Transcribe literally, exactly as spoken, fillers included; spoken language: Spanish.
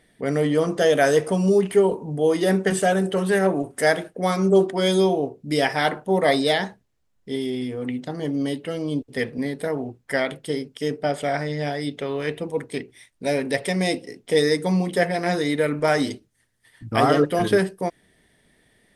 Bueno, John, te agradezco mucho. Voy a empezar entonces a buscar cuándo puedo viajar por allá. Eh, ahorita me meto en internet a buscar qué, qué pasajes hay y todo esto, porque la verdad es que me quedé con muchas ganas de ir al valle. Allá Dale, entonces,